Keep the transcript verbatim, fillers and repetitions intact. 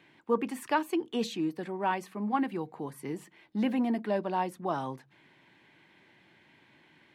We'll be discussing issues that arise from one of your courses, Living in a Globalised World.